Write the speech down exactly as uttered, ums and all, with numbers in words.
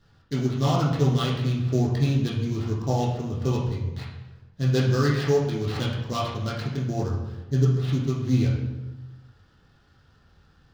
It was not until nineteen fourteen that he was recalled from the Philippines, and then very shortly was sent across the Mexican border in the pursuit of Villa.